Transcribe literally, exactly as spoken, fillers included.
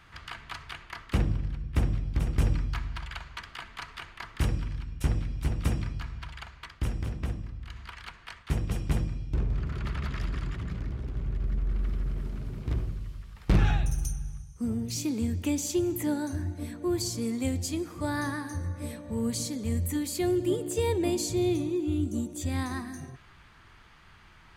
五十六个星座，五十六枝花，五十六族兄弟姐妹是一家。